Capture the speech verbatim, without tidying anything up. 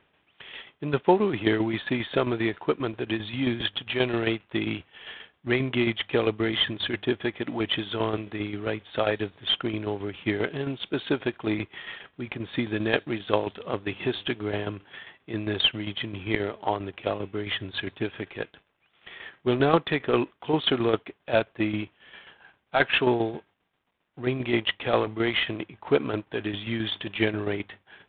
In the photo here, we see some of the equipment that is used to generate the rain gauge calibration certificate, which is on the right side of the screen over here. And specifically, we can see the net result of the histogram in this region here on the calibration certificate. We'll now take a closer look at the actual rain gauge calibration equipment that is used to generate